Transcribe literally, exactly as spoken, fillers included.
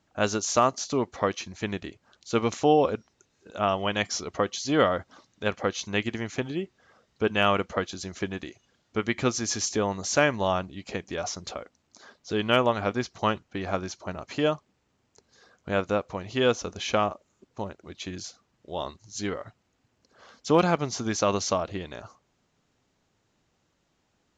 as it starts to approach infinity. So before, it, uh, when x approached zero, it approached negative infinity, but now it approaches infinity. But because this is still on the same line, you keep the asymptote. So you no longer have this point, but you have this point up here. We have that point here, so the sharp point, which is one, zero. So what happens to this other side here now?